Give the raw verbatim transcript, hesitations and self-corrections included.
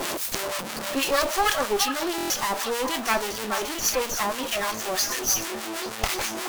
The airport originally was operated by the United States Army Air Forces.